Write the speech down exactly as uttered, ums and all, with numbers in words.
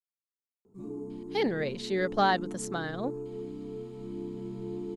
"Henry," she replied with a smile.